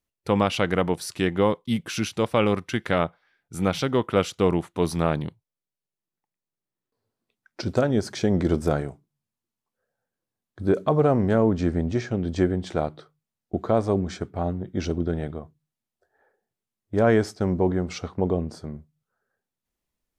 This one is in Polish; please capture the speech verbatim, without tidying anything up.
Tomasza Grabowskiego i Krzysztofa Lorczyka z naszego klasztoru w Poznaniu. Czytanie z Księgi Rodzaju. Gdy Abram miał dziewięćdziesiąt dziewięć lat, ukazał mu się Pan i rzekł do niego: Ja jestem Bogiem Wszechmogącym.